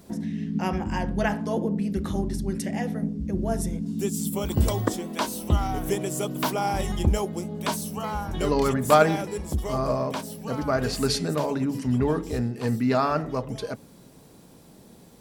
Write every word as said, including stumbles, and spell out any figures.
Um, I, what I thought would be the coldest winter ever, it wasn't. This is for the culture, that's right. Inventors of the fly, and you know it, that's right. Hello, everybody. Uh, everybody that's listening, all of you from Newark and, and beyond, welcome to episode